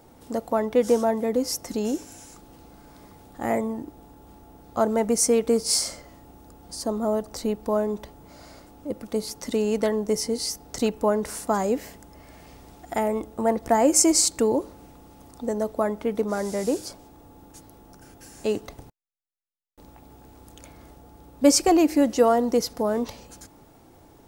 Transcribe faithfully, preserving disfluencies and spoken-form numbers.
the quantity demanded is three, and or maybe say it is somehow three point, if it is three then this is three point five, and when price is two then the quantity demanded is eight. Basically if you join this point,